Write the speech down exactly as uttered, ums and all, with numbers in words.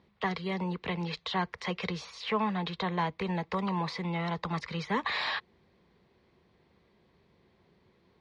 tarian'ny Premier ministra Tsay Christian nandritra ny lahateny nataony Monseigneur Thomas Grisa